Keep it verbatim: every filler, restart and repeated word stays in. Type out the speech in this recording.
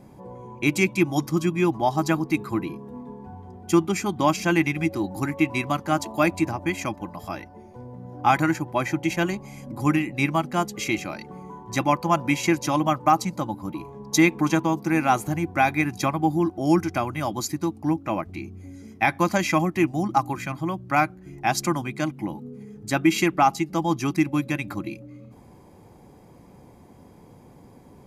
এটি একটি মধ্যযুগীয় মহাজাগতিক ঘড়ি। চোদ্দশো দশ সালে নির্মিত ঘড়িটির নির্মাণ কাজ কয়েকটি ধাপে সম্পন্ন হয়। আঠারোশো পঁয়ষট্টি সালে ঘড়ির নির্মাণ কাজ শেষ হয়, যা বর্তমান বিশ্বের চলমান প্রাচীনতম ঘড়ি। চেক প্রজাতন্ত্রের রাজধানী প্রাগের জনবহুল ওল্ড টাউনে অবস্থিত ক্লক টাওয়ারটি। এক কথায় শহরটির মূল আকর্ষণ হল প্রাগ অ্যাস্ট্রোনমিক্যাল ক্লক, যা বিশ্বের প্রাচীনতম জ্যোতির্বৈজ্ঞানিক ঘড়ি।